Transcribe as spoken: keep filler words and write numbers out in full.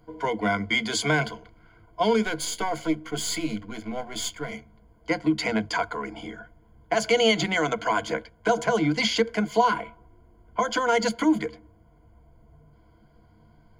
program be dismantled. Only that Starfleet proceed with more restraint. Get Lieutenant Tucker in here. Ask any engineer on the project. They'll tell you this ship can fly. Archer and I just proved it.